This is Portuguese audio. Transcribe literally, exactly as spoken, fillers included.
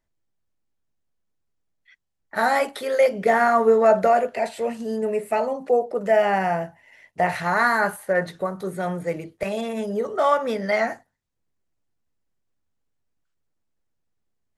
Ai, que legal! Eu adoro cachorrinho. Me fala um pouco da, da raça, de quantos anos ele tem e o nome, né?